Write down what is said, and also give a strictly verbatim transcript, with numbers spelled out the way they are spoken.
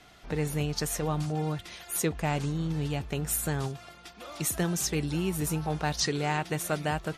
Presente seu amor, seu carinho e atenção. Estamos felizes em compartilhar dessa data